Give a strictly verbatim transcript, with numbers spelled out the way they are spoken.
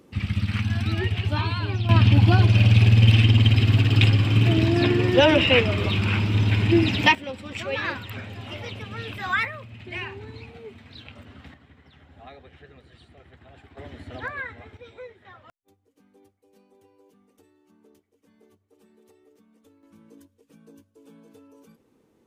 يلا حلو والله. تعرف لو طول شوية كيف تبون تصوروا؟ لا عجبك الفيديو ما تنساش تشترك في القناة. شكرا والسلام عليكم.